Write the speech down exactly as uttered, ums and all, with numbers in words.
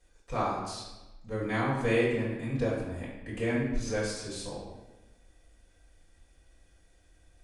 Thoughts, though now vague and indefinite, again possessed his soul.